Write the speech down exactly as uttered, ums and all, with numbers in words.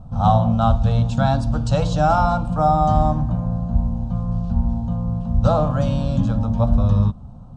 I'll not pay transportation from the range of the buffalo.